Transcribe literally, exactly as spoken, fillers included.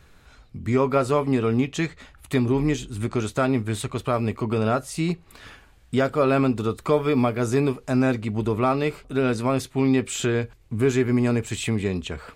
biogazowni rolniczych, w tym również z wykorzystaniem wysokosprawnej kogeneracji, jako element dodatkowy magazynów energii budowlanych realizowanych wspólnie przy wyżej wymienionych przedsięwzięciach.